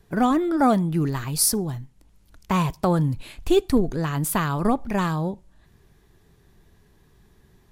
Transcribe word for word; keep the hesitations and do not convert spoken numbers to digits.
ร้อนรนอยู่หลายส่วนแต่ตนที่ถูกหลานสาวรบเร้า